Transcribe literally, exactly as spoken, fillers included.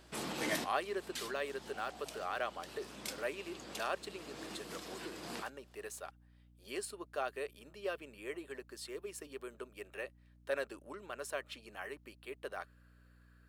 ஆயிரத்து தொள்ளாயிரத்து நாற்பத்து ஆறாம் ஆண்டு ரயிலில் டார்ஜிலிங்கிற்கு சென்றபோது அன்னை தெரசா இயேசுவுக்காக இந்தியாவின் ஏழைகளுக்கு சேவை செய்ய வேண்டும் என்ற தனது உள் மனசாட்சியின் அழைப்பை கேட்டதாக